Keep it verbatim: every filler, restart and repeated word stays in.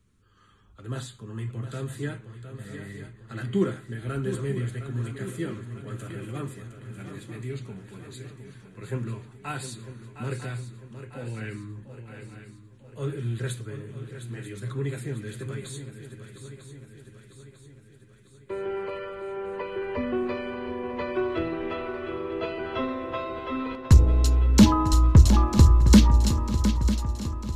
Además, con una importancia eh, a la altura de grandes medios de comunicación en cuanto a relevancia. Grandes medios como pueden ser, por ejemplo, As, Marca o, eh, o el resto de medios de comunicación de este país.